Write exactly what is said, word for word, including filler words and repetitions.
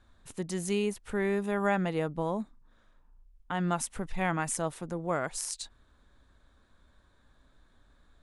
If the disease prove irremediable, I must prepare myself for the worst.